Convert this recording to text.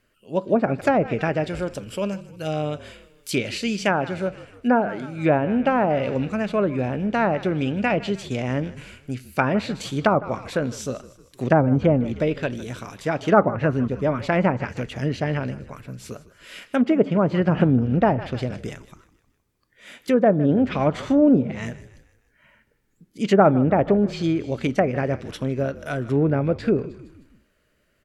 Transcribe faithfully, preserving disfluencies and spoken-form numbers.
我我想再给大家就是怎么说呢？呃，解释一下，就是那元代我们刚才说了，元代就是明代之前，你凡是提到广胜寺，古代文献里、碑刻里也好，只要提到广胜寺，你就别往山下下，就全是山上那个广胜寺。那么这个情况其实到了明代出现了变化，就是在明朝初年。一直到明代中期，我可以再给大家补充一个呃 rule number two，